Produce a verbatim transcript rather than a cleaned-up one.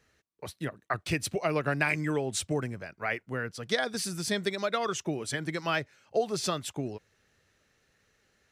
you know, our kids, like our nine-year-old sporting event, right? Where it's like, yeah, this is the same thing at my daughter's school, same thing at my oldest son's school.